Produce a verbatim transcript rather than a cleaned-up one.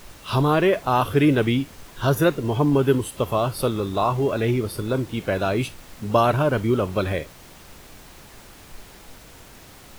हमारे आखिरी नबी हज़रत मोहम्मद मुस्तफ़ा सल्लल्लाहु अलैहि वसल्लम की पैदाइश बारह रबीउल अव्वल है।